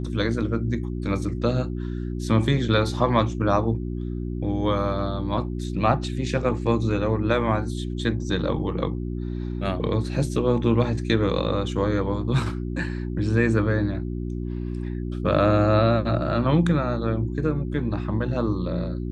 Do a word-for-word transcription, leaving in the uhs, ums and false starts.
في الأجازة اللي فاتت دي كنت نزلتها، بس مفيش، لا أصحابي ما عادوش بيلعبوا، وما عادش ما عادش في شغف برضه زي الأول، اللعبة ما عادش بتشد زي الأول أوي. اه. وتحس برضه الواحد كبر آه، شوية برضه مش زي زمان يعني. فأنا ممكن أ- كده ممكن أحملها